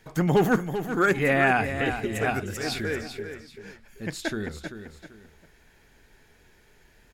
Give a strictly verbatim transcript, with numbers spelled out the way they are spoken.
them over, them over right yeah, yeah, yeah, yeah, it's, it's, true. It's, true. it's true. It's true. It's true.